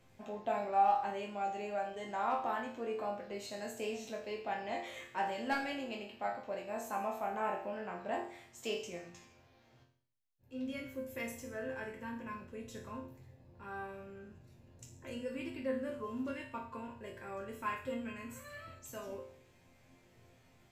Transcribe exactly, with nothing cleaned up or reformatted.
போட்டாங்களா அதே மாதிரி வந்து நான் பானிபூரி காம்படிஷனை ஸ்டேஜில் போய் பண்ணேன். அது எல்லாமே நீங்கள் இன்றைக்கி பார்க்க போகிறீங்க. செம ஃபன்னாக இருக்கும்னு நம்புகிறேன். Stay tuned. Indian food festival அதுக்கு தான் இப்போ நாங்கள் போயிட்டுருக்கோம். எங்கள் வீட்டுக்கிட்ட இருந்து ரொம்பவே பக்கம், like only five ten minutes. So